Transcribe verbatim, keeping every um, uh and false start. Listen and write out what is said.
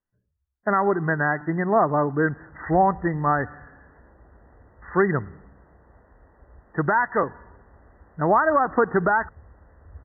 And I would have been acting in love. I would have been flaunting my freedom. Tobacco. Now, why do I put tobacco